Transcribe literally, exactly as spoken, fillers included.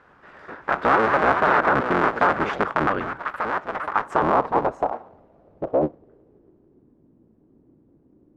התורים בדרך כלל האדם כמורכב משני חומרים, עצמות ובשר, נכון?